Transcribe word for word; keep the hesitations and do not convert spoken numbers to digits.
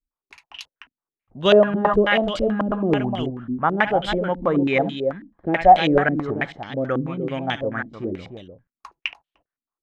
Goyo ng'ato en tim mar mwandu ma ng'ato timo koyiem kata e yor achach mondo ohinygo ng'ato machielo.